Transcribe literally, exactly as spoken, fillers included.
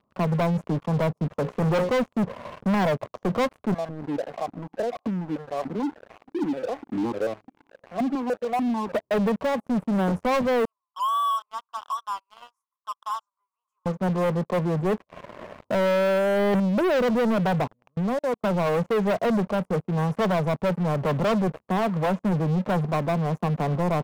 K Gdańskiej Fundacji Przedsiębiorczości Marek Ksykowski na mówi Dzień dobry. Juro. Chętnie zaczynamy od edukacji finansowej. O, jaka ona jest, to każdy widzi, można byłoby powiedzieć. Eee, były robione badania. No i okazało się, że edukacja finansowa zapewnia dobrobyt. Tak właśnie wynika z badania Santandera